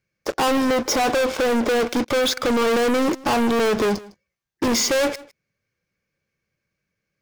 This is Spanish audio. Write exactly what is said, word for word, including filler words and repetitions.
Han luchado frente a equipos como Lenin and Lodi y Szeged